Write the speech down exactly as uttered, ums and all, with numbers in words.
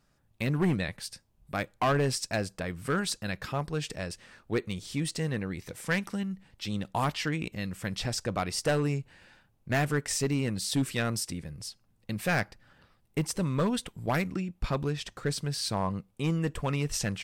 and remixed by artists as diverse and accomplished as Whitney Houston and Aretha Franklin, Gene Autry and Francesca Battistelli, Maverick City and Sufjan Stevens. In fact, it's the most widely published Christmas song in the twentieth century.